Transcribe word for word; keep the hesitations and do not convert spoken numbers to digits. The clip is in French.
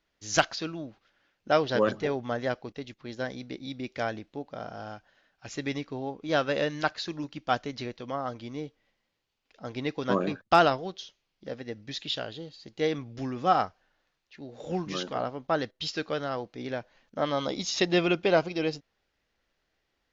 Zaxelou, là où Ouais. j'habitais au Mali à côté du président Ibe- Ibeka à l'époque, à, à Sébenikoro, il y avait un Axelou qui partait directement en Guinée, en Ouais. Guinée-Conakry, par la route. Il y avait des bus qui chargeaient. C'était un boulevard. Tu roules Ouais. jusqu'à la fin, pas les pistes qu'on a au pays là. Non, non, non. Il s'est développé l'Afrique de l'Ouest.